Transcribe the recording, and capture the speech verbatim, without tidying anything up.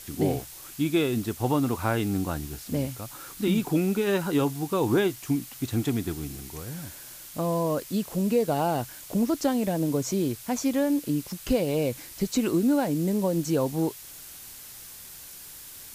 네. 이게 이제 법원으로 가 있는 거 아니겠습니까? 네. 근데 이 공개 여부가 왜 중, 쟁점이 되고 있는 거예요? 어, 이 공개가 공소장이라는 것이 사실은 이 국회에 제출 의무가 있는 건지 여부